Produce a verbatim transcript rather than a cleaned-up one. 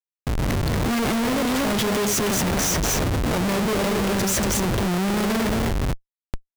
When another tragedy seizes, but maybe only to substitute another,